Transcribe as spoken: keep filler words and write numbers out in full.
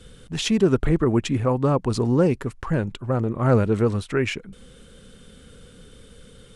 The sheet of the paper which he held up was a lake of print around an islet of illustration.